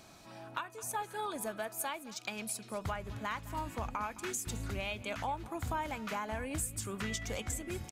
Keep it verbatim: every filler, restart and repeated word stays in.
Artist Cycle is a website which aims to provide a platform for artists to create their own profile and galleries through which to exhibit